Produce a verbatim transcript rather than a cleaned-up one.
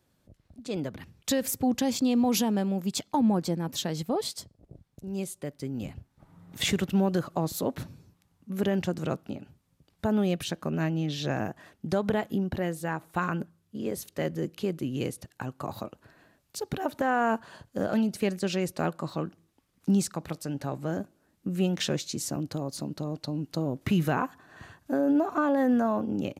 Dzień dobry. Czy współcześnie możemy mówić o modzie na trzeźwość? Niestety nie. Wśród młodych osób wręcz odwrotnie. Panuje przekonanie, że dobra impreza, fan jest wtedy, kiedy jest alkohol. Co prawda oni twierdzą, że jest to alkohol niskoprocentowy. W większości są to, są to, to, to piwa, no ale no nie,